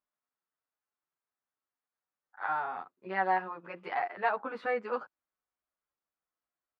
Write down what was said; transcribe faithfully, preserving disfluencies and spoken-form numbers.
آه، يا لهوي بجد أ لأ وكل شوية دي أختي.